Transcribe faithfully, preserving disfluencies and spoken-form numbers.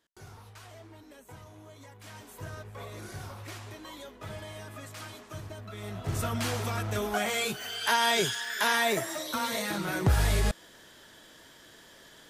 So move out the way. I, I, I am a rider.